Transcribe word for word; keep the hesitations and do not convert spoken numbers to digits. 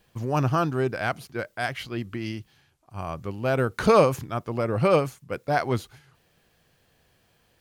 one hundred actually be uh, the letter Kuf, not the letter Huf, but that was